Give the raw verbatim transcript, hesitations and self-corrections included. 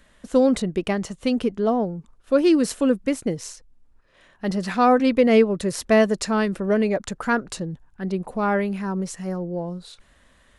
Thornton began to think it long, for he was full of business, and had hardly been able to spare the time for running up to Crampton and inquiring how Miss Hale was.